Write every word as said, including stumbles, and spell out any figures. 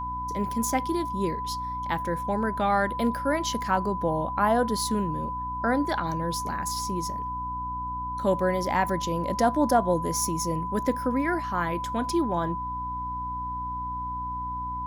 in consecutive years after former guard and current Chicago Bull Ayo Dosunmu earned the honors last season. Coburn is averaging a double-double this season with a career-high twenty-one